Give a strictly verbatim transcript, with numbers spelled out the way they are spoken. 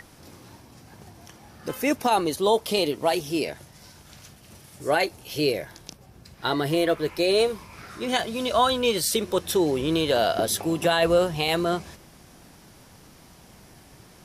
The fuel pump is located right here. Right here. I'm ahead of the game. You have you need all you need is a simple tool. You need a, a screwdriver, hammer.